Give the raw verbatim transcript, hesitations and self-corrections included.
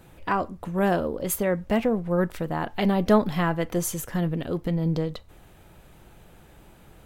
outgrow. Is there a better word for that? And I don't have it. This is kind of an open-ended.